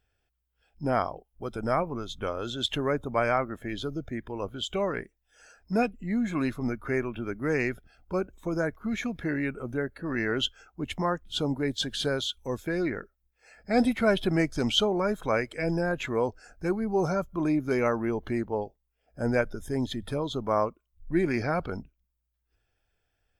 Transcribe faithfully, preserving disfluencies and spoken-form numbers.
Now, what the novelist does is to write the biographies of the people of his story, not usually from the cradle to the grave, but for that crucial period of their careers which marked some great success or failure, and he tries to make them so lifelike and natural that we will half believe they are real people, and that the things he tells about really happened.